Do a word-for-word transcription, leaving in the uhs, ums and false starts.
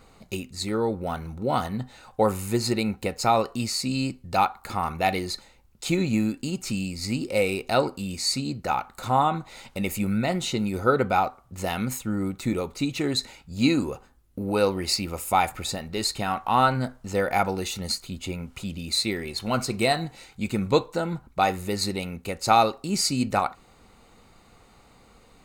eight zero one one or visiting quetzal e c dot com. That is Q U E T Z A L E C dot com. And if you mention you heard about them through Two Dope Teachers, you will receive a five percent discount on their Abolitionist Teaching P D series. Once again, you can book them by visiting quetzal e c dot com.